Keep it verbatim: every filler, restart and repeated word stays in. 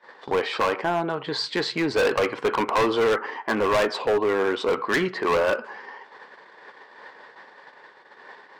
wish, like, oh, no, just, just use it. Like, if the composer and the rights holders agree to it,